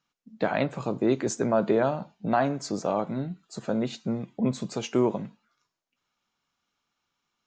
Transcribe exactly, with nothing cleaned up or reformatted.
Der einfache Weg ist immer der, Nein zu sagen, zu vernichten und zu zerstören.